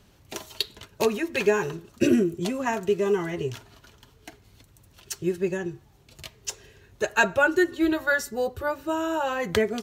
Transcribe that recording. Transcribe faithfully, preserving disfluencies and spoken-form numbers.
Oh, you've begun. You have begun already. You've begun. The abundant universe will provide. There goes